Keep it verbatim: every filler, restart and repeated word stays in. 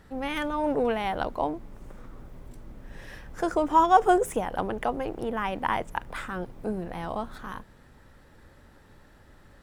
แม่ต้องดูแลแล้วก็คือคุณพ่อก็เพิ่งเสียแล้วมันก็ไม่มีรายได้จากทางอื่นแล้วอะค่ะ